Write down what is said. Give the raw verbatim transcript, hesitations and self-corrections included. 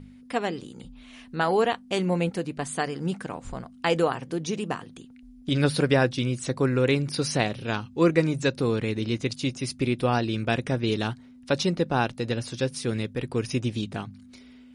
Cavallini. Ma ora è il momento di passare il microfono a Edoardo Giribaldi. Il nostro viaggio inizia con Lorenzo Serra, organizzatore degli esercizi spirituali in barca a vela, facente parte dell'associazione Percorsi di Vita.